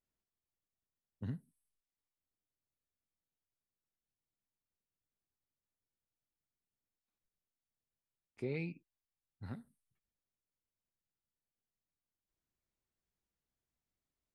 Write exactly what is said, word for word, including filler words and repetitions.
Ujú. Ok. Ajá.